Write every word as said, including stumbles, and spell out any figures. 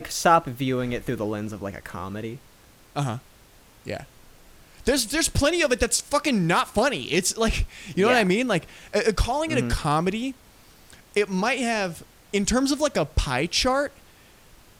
stop viewing it through the lens of like a comedy. Uh-huh. Yeah. There's there's plenty of it that's fucking not funny. It's like, you know yeah. what I mean? Like uh, calling it mm-hmm. a comedy, it might have, in terms of like a pie chart,